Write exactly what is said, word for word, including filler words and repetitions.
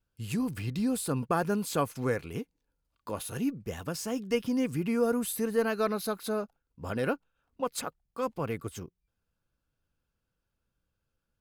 यो भिडियो सम्पादन सफ्टवेयरले कसरी व्यावसायिक देखिने भिडियोहरू सिर्जना गर्न सक्छ भनेर म छक्क परेको छु।